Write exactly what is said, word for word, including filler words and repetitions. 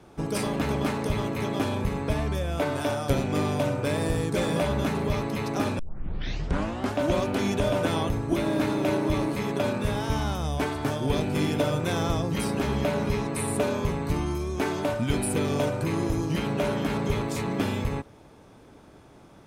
Come on, come on, come on, come on, baby, now. Come on, baby. Come on and walk it out. Walk it on out. Well, walk it on out. Walk it on out. You know you look so good. Look so good. You know you got me.